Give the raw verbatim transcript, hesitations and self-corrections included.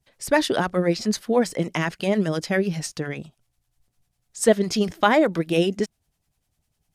Special Operations Force in Afghan military history. seventeenth Fire Brigade